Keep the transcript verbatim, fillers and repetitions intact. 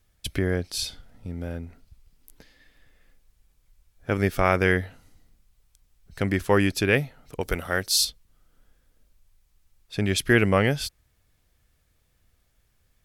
Spirit. Amen. Heavenly Father, we come before you today with open hearts. Send your Spirit among us.